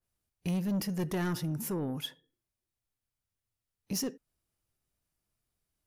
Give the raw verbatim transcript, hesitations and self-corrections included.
even to the doubting thought, is it